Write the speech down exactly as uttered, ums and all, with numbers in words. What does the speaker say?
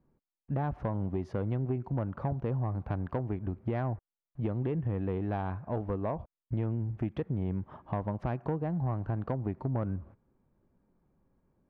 Đa phần vì sợ nhân viên của mình không thể hoàn thành công việc được giao, dẫn đến hệ lụy là overload, nhưng vì trách nhiệm, họ vẫn phải cố gắng hoàn thành công việc của mình.